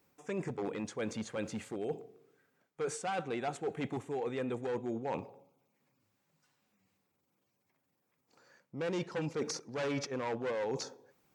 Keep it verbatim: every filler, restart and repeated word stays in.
thinkable in twenty twenty-four, but sadly, that's what people thought at the end of World War One. Many conflicts rage in our world,